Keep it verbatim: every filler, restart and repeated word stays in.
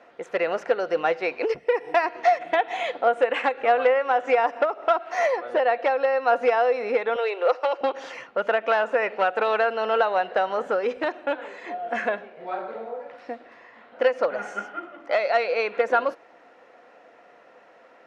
Esperemos que los demás lleguen. ¿O será que hablé demasiado? ¿Será que hablé demasiado y dijeron, uy, no, otra clase de cuatro horas no nos la aguantamos hoy? ¿Cuatro horas? Tres horas. Eh, eh, empezamos...